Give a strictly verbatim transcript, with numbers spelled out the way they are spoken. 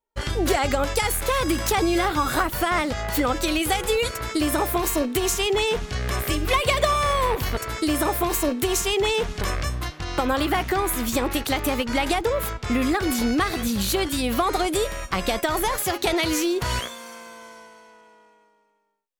Gag en cascade et canular en rafale. Flanquez les adultes, les enfants sont déchaînés. C'est Blagadonf! Les enfants sont déchaînés. Pendant les vacances, viens t'éclater avec Blagadonf le lundi, mardi, jeudi et vendredi à quatorze heures sur Canal J.